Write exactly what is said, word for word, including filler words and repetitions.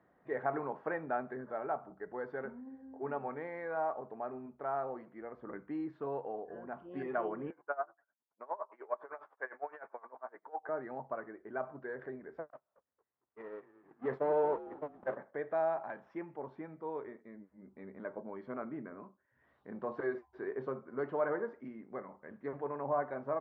que dejarle una ofrenda antes de entrar al Apu, que puede ser mm. una moneda, o tomar un trago y tirárselo al piso, o, o una okay. piedra bonita, ¿no? Y o hacer una ceremonia con hojas de coca, digamos, para que el Apu te deje ingresar. Eh, y eso, eso te respeta al cien por ciento en, en, en la cosmovisión andina, ¿no? Entonces, eso lo he hecho varias veces y, bueno, el tiempo no nos va a alcanzar